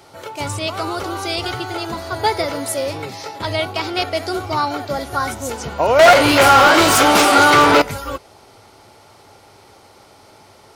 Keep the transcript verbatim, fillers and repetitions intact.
कैसे कहूँ तुमसे कि कितनी मोहब्बत है तुमसे, अगर कहने पे तुमको आऊँ तो अल्फाज भूल जाऊँ।